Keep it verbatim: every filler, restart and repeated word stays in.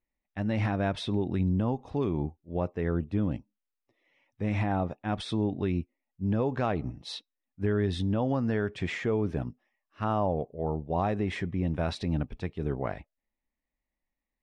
and they have absolutely no clue what they are doing. They have absolutely no guidance. There is no one there to show them how or why they should be investing in a particular way.